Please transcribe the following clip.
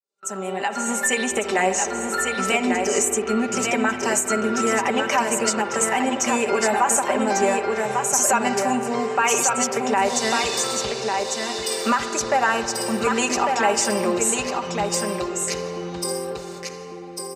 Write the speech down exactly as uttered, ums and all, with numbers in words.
zu nehmen. Aber das erzähle ich dir gleich. Wenn du es dir gemütlich gemacht hast, wenn du dir einen Kaffee geschnappt hast, einen Tee oder was auch immer wir zusammentun, wobei ich dich begleite, mach dich bereit und wir legen auch gleich schon los.